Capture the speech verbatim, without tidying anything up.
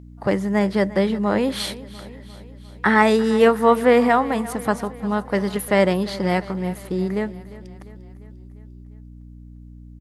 Coisa, né? Dia das Mães. Aí eu vou ver realmente se eu faço alguma coisa diferente, né, com minha filha.